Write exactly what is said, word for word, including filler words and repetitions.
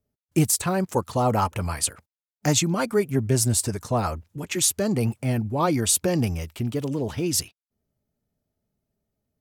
It's time for Cloud Optimizer. As you migrate your business to the cloud, what you're spending and why you're spending it can get a little hazy.